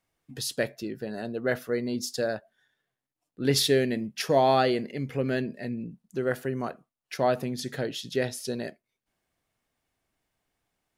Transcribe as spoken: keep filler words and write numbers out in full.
perspective, and, and the referee needs to listen and try and implement, and the referee might try things the coach suggests in it.